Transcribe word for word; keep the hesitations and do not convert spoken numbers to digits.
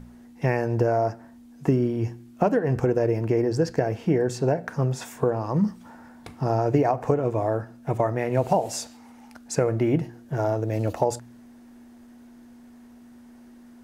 And uh, the other input of that AND gate is this guy here, so that comes from uh, the output of our, of our manual pulse. So indeed, uh, the manual pulse